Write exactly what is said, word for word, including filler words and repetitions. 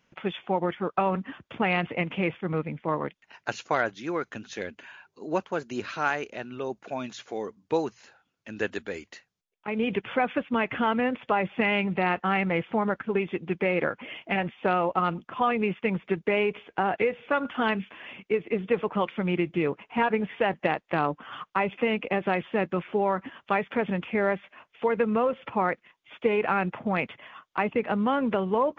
push forward her own plans and case for moving forward. As far as you were concerned, what was the high and low points for both in the debate? I need to preface my comments by saying that I am a former collegiate debater, and so um, calling these things debates uh, is sometimes is, is difficult for me to do. Having said that, though, I think, as I said before, Vice President Harris, for the most part, stayed on point. I think among the low